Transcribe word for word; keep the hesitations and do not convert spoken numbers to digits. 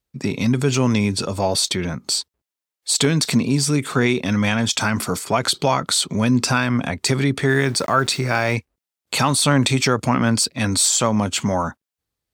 The individual needs of all students. Students can easily create and manage time for flex blocks, win time, activity periods, R T I, counselor and teacher appointments, and so much more.